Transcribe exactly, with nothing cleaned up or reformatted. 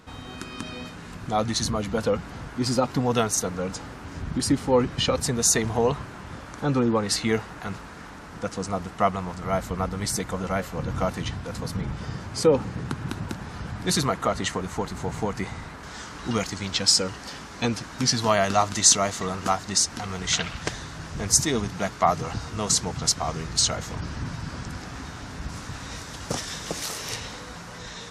Now this is much better. This is up to modern standard. You see four shots in the same hole, and only one is here, and that was not the problem of the rifle, not the mistake of the rifle or the cartridge, that was me. So, this is my cartridge for the forty-four forty Uberti Winchester, and this is why I love this rifle and love this ammunition. And still with black powder, no smokeless powder in this rifle.